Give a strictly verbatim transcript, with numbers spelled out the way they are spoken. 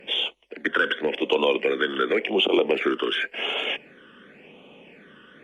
Επιτρέψτε με αυτό τον όρο, τώρα δεν είναι δόκιμος, αλλά εν πάση περιπτώσει.